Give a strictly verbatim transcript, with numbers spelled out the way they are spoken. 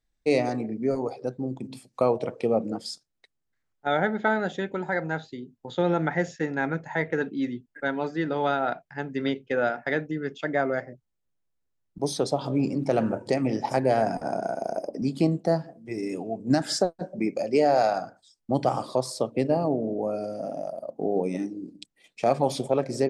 يعني بيبيعوا وحدات ممكن تفكها وتركبها بنفسك. انا بحب فعلا اشتري كل حاجه بنفسي، خصوصا لما احس ان عملت حاجه كده بايدي، فاهم قصدي؟ اللي هو هاند ميد كده، الحاجات دي بتشجع الواحد. بص يا صاحبي، انت لما بتعمل الحاجة ليك انت ب- وبنفسك بيبقى ليها متعة خاصة كده و... ويعني مش عارف اوصفها لك ازاي.